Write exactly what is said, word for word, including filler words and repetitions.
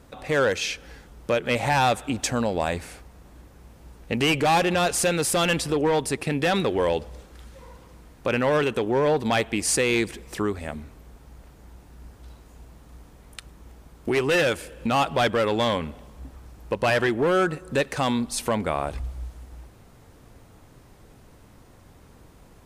perish, but may have eternal life. Indeed, God did not send the Son into the world to condemn the world, but in order that the world might be saved through him. We live not by bread alone, but by every word that comes from God.